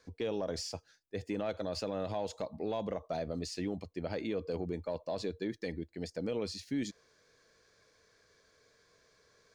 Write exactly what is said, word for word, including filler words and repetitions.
kellarissa tehtiin aikanaan sellainen hauska labrapäivä, missä jumpattiin vähän I O T-hubin kautta asioiden yhteenkytkemistä. Meillä oli siis fyysisesti